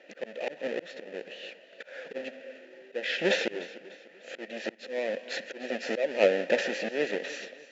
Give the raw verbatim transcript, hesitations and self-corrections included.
und auch unumstößlich. Und der Schlüssel für diesen, für diesen Zusammenhang, das ist Jesus.